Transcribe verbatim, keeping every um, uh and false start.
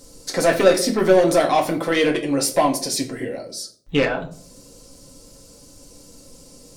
Because I feel like supervillains are often created in response to superheroes. Yeah.